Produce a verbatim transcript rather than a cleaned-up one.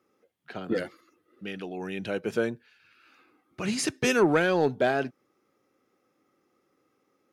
kind of yeah. Mandalorian type of thing. But he's been around bad